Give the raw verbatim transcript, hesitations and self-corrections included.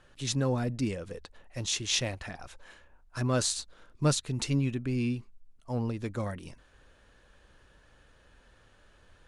She's no idea of it, and she shan't have. I must, must continue to be only the guardian.